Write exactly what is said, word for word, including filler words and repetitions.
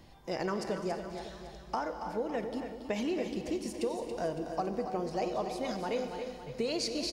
Announce कर दिया। और वो लड़की पहली लड़की थी जिस जो ओलंपिक ब्रॉन्ज लाई और उसने हमारे देश की